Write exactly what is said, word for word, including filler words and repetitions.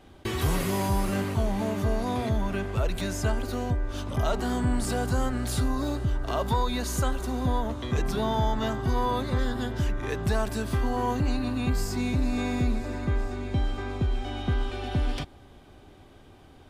دوباره آواره برگ زرد و قدم زدن تو هوای سرد و ادامه های یه درد پاییزی.